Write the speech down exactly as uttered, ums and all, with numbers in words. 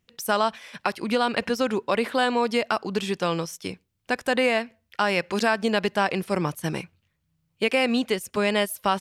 Psala, ať udělám epizodu o rychlé módě a udržitelnosti. Tak tady je a je pořádně nabitá informacemi. Jaké mýty spojené s fast